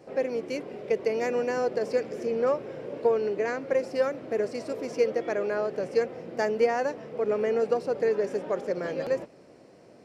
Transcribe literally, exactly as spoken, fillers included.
Permitir que tengan una dotación, si no con gran presión, pero sí suficiente para una dotación tandeada por lo menos dos o tres veces por semana.